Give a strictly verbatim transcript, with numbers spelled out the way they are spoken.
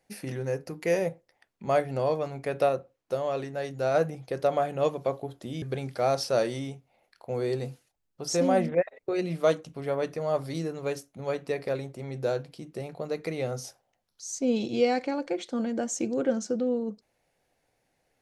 filho, né? Tu quer mais nova, não quer estar tão ali na idade, quer estar mais nova pra curtir, brincar, sair com ele. Você é mais Sim, velho, ele vai, tipo, já vai ter uma vida, não vai, não vai ter aquela intimidade que tem quando é criança. sim. E é aquela questão, né, da segurança do,